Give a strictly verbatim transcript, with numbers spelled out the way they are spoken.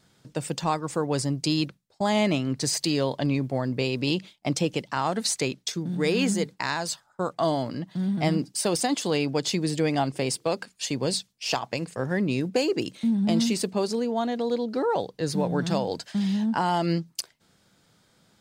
The photographer was indeed planning to steal a newborn baby and take it out of state to mm-hmm. raise it as her own. Mm-hmm. And so essentially what she was doing on Facebook, she was shopping for her new baby. Mm-hmm. And she supposedly wanted a little girl is what mm-hmm. we're told. Mm-hmm. Um,